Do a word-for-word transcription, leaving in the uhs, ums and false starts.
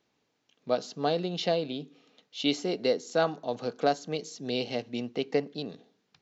but smiling shyly she said that some of her classmates may have been taken in